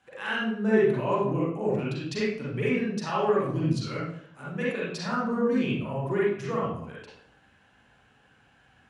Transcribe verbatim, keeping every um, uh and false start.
and Magog were ordered to take the Maiden Tower of Windsor and make a tambourine or great drum of it.